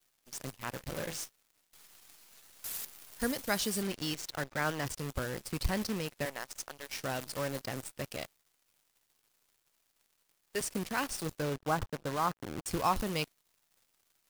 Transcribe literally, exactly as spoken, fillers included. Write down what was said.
and caterpillars. Hermit thrushes in the east are ground-nesting birds who tend to make their nests under shrubs or in a dense thicket. This contrasts with those west of the Rockies, who often make